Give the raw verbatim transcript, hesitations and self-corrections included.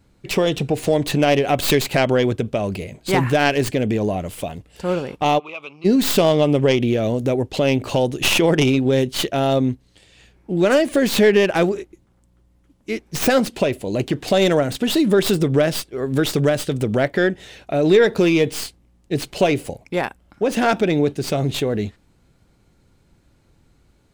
Victoria to perform tonight at Upstairs Cabaret with the Bell Game. So yeah. that is going to be a lot of fun. Totally. Uh, we have a new song on the radio that we're playing called Shorty, which um, when I first heard it, I w- it sounds playful, like you're playing around, especially versus the rest or versus the rest of the record. Uh, lyrically, it's it's playful. Yeah. What's happening with the song Shorty?